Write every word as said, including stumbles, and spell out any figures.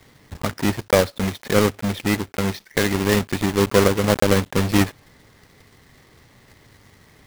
aktiivset taastumist, jalutamist, liigutamist, kergeid venitusi, võib-olla ka madala intensiiv